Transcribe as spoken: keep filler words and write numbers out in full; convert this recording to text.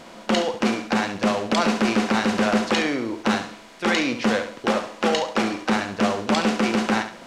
four E and a one E and a two and three triplet, four E and a one E and